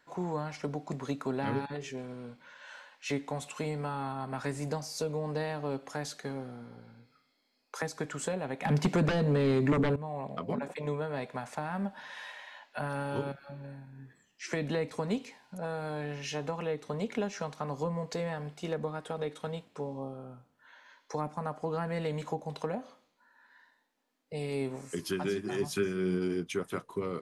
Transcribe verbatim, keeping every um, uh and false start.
Beaucoup, hein, je fais beaucoup de Ah oui? bricolage. euh, j'ai construit ma, ma résidence secondaire euh, presque, euh, presque tout seul, avec un petit peu d'aide, mais globalement, Ah on, on l'a bon? fait nous-mêmes avec ma femme. Euh, Oh, je fais de l'électronique. Euh, j'adore l'électronique. Là, je suis en train de remonter un petit laboratoire d'électronique pour, euh, pour apprendre à programmer les microcontrôleurs. Et Et, tu et principalement. c'est- tu vas faire quoi?